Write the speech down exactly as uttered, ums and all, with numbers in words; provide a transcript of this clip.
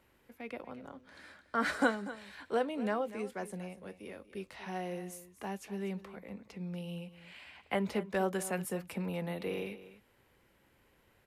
if I get one though. Um, let me know if these resonate with you, because that's really important to me, and to build a sense of community